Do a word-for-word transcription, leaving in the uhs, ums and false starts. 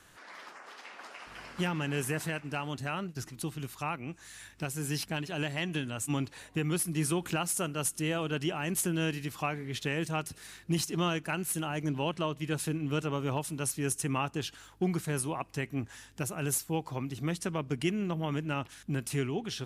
Ja, meine sehr verehrten Damen und Herren, es gibt so viele Fragen, dass sie sich gar nicht alle handeln lassen. Und wir müssen die so clustern, dass der oder die Einzelne, die die Frage gestellt hat, nicht immer ganz den eigenen Wortlaut wiederfinden wird. Aber wir hoffen, dass wir es thematisch ungefähr so abdecken, dass alles vorkommt. Ich möchte aber beginnen nochmal mit einer, einer theologischen